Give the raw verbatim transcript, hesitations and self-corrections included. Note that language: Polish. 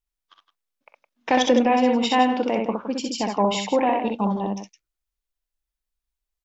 W każdym razie musiałem tutaj pochwycić jakąś kurę i omlet.